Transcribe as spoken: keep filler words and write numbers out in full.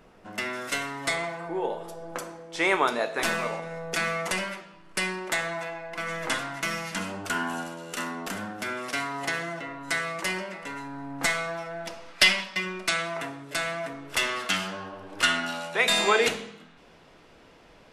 Cool. Jam on that thing a little. Thanks, Woody.